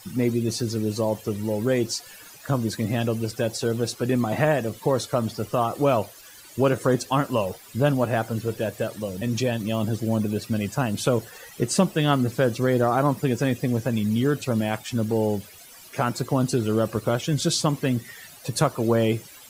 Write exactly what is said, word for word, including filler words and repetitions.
maybe this is a result of low rates. Companies can handle this debt service. But in my head, of course, comes the thought, well, what if rates aren't low? Then what happens with that debt load? And Janet Yellen has warned of this many times. So it's something on the Fed's radar. I don't think it's anything with any near-term actionable consequences or repercussions, just something to tuck away